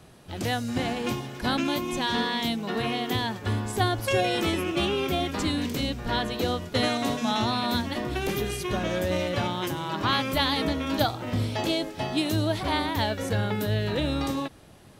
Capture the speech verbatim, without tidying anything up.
And there may come a time when a substrate is needed to deposit your film on. Just sputter it on a hot diamond, or if you have some